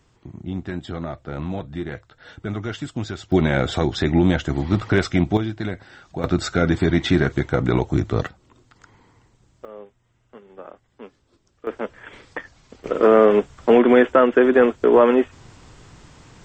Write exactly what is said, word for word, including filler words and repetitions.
intenționată, în mod direct. Pentru că știți cum se spune sau se glumește, cu cât cresc impozitele, cu atât scade fericirea pe cap de locuitor. Da. În ultima instanță, evident, oamenii